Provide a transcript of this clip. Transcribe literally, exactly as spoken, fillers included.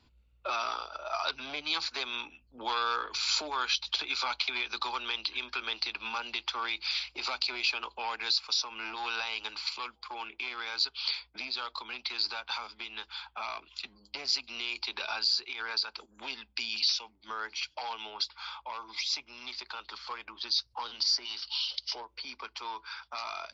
Uh, many of them were forced to evacuate. The government implemented mandatory evacuation orders for some low-lying and flood-prone areas. These are communities that have been uh, designated as areas that will be submerged almost or significantly flooded, which is unsafe for people to uh,